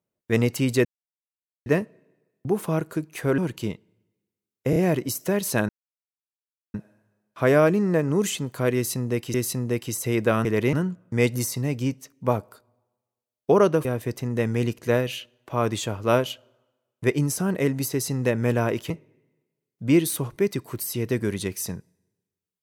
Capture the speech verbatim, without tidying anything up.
Ve neticede bu farkı körüyor ki, eğer istersen hayalinle Nurşin karyesindeki seydanelerinin meclisine git bak. Orada kıyafetinde melikler, padişahlar ve insan elbisesinde melaike bir sohbeti kutsiyede göreceksin.